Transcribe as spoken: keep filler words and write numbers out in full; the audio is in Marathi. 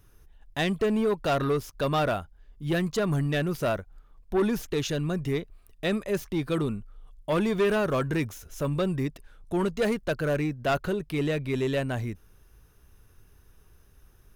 अँटनियो कार्लोस कमारा यांच्या म्हणण्यानुसार, पोलिस स्टेशनमध्ये एमएसटीकडून ऑलिव्हेरा रॉड्रिग्ज संबंधित कोणत्याही तक्रारी दाखल केल्या गेलेल्या नाहीत.